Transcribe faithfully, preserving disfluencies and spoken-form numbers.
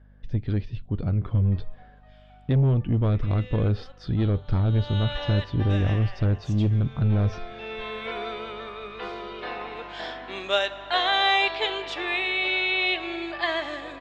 ich denke, richtig gut ankommt. Immer und überall tragbar ist, zu jeder Tages- und Nachtzeit, zu jeder Jahreszeit, zu jedem Anlass. But I can dream and